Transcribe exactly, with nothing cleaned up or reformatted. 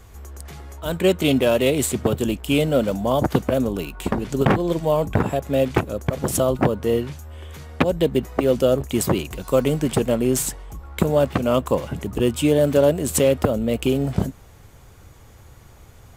Andre Trindade is reportedly keen on a move to Premier League, with Liverpool to have made a proposal for the for the midfielder this week. According to journalist Kiwan Pinocco, the Brazilian talent is set on making